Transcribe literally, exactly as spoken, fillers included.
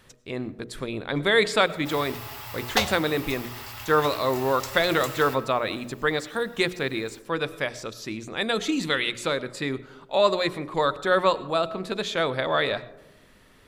in between. I'm very excited to be joined by three-time Olympian Derval O'Rourke, founder of Derval dot I E, to bring us her gift ideas for the festive season. I know she's very excited too, all the way from Cork. Derval, welcome to the show. How are you?